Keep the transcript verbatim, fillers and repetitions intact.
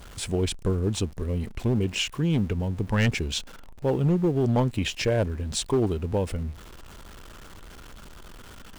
voiced birds of brilliant plumage screamed among the branches, while innumerable monkeys chattered and scolded above him.